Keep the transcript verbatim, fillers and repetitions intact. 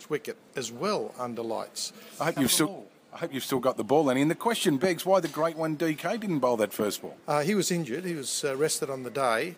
wicket as well under lights. I hope you've still... I hope you've still got the ball, Lenny. And the question begs why the great one D K didn't bowl that first ball. Uh, he was injured. He was uh, rested on the day.